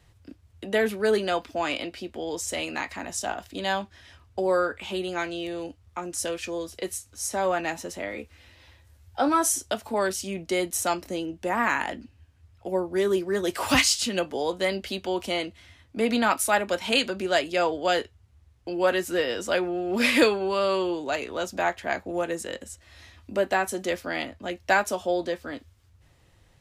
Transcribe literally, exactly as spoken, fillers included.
there's really no point in people saying that kind of stuff, you know, or hating on you on socials. It's so unnecessary. Unless, of course, you did something bad or really, really questionable, then people can maybe not slide up with hate, but be like, yo, what, what is this? Like, whoa, like, let's backtrack. What is this? But that's a different, like, that's a whole different